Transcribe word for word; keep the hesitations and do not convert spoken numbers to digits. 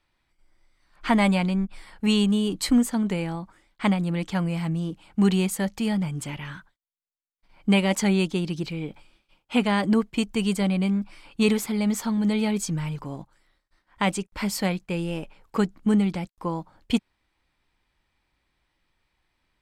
하나냐는 위인이 충성되어 하나님을 경외함이 무리에서 뛰어난 자라. 내가 저희에게 이르기를 해가 높이 뜨기 전에는 예루살렘 성문을 열지 말고 아직 파수할 때에 곧 문을 닫고 빛